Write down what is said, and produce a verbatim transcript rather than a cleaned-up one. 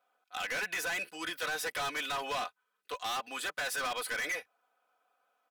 اگر ڈیزائن پوری طرح سے کامل نہ ہوا تو آپ مجھے پیسے واپس کریں گے؟